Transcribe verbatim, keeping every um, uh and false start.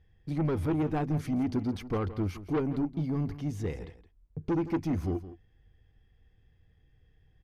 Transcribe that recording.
e uma variedade infinita de desportos quando e onde quiser. Aplicativo